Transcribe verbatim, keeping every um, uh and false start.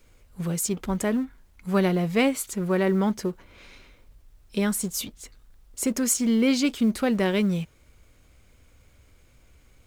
Voici le pantalon, voilà la veste, voilà le manteau, et ainsi de suite. C'est aussi léger qu'une toile d'araignée.